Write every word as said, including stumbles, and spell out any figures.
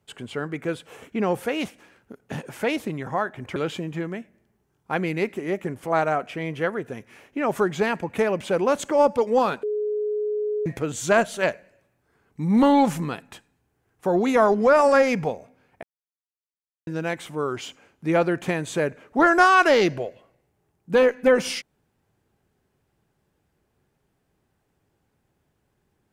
is concerned, because, you know, faith, faith in your heart can turn, listening to me? I mean, it, it can flat out change everything. You know, for example, Caleb said, let's go up at once and possess it. Movement. For we are well able. In the next verse, the other ten said, we're not able. There, there's